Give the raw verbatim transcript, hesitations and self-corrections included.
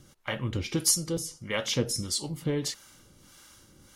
Ein unterstützendes, wertschätzendes Umfeld